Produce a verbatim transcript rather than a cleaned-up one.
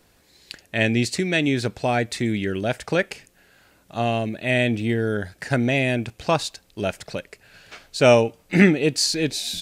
And these two menus apply to your left click um, and your command plus left click. So it's it's